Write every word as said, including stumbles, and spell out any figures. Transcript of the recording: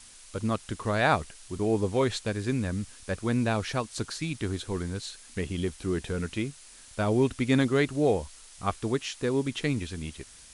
but not to cry out with all the voice that is in them, that when thou shalt succeed to his holiness, may he live through eternity, thou wilt begin a great war, after which there will be changes in Egypt.